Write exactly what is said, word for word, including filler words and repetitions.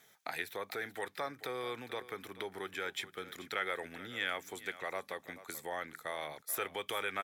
Este o dată importantă nu doar pentru Dobrogea, ci pentru întreaga Românie. A fost declarată acum câțiva ani ca sărbătoare